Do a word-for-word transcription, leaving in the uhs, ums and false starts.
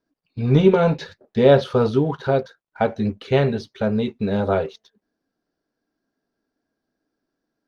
Niemand, der es versucht hat, hat den Kern des Planeten erreicht.